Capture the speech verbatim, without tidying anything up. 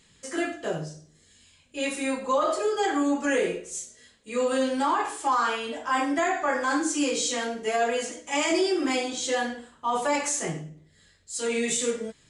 descriptors. If you go through the rubrics, you will not find under pronunciation there is any mention of accent. So you should